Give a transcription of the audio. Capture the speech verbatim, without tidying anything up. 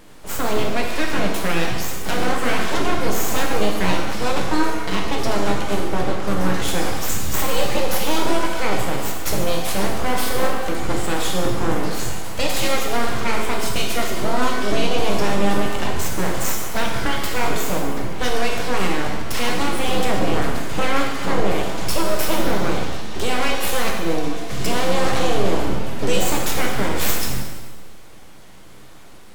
So with covenant tracks, and over one hundred seventy different clinical, academic, and biblical workshops. So you can tailor the conference to meet your personal and professional goals. This year's World Conference features world-leading and dynamic experts like Kurt Thompson, Henry Clare, Kevin Vanderbilt, Carol Clement, Tim Timberlake, Gary Chapman, Daniel Heyman, Lisa Truckhurst,